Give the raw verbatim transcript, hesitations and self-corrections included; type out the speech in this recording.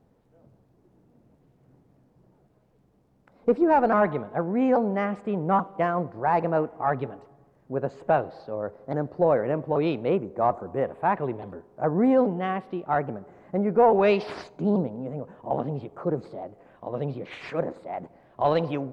If you have an argument, a real nasty knockdown, drag-em-out argument with a spouse or an employer, an employee, maybe, God forbid, a faculty member, a real nasty argument, and you go away steaming, you think, all the things you could have said, all the things you should have said, all the things you